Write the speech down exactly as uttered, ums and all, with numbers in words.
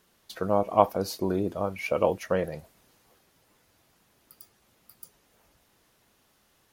Astronaut Office lead on shuttle training.